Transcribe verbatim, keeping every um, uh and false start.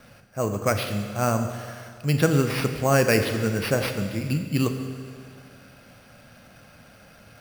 Hell of a question. Um, I mean, in terms of the supply base within assessment, you, you look